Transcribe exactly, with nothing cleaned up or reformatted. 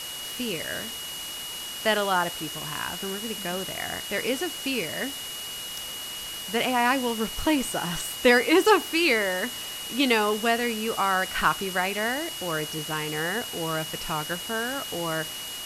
fear that a lot of people have, and we're going to go there. There is a fear that A I will replace us. There is a fear, you know, whether you are a copywriter or a designer or a photographer or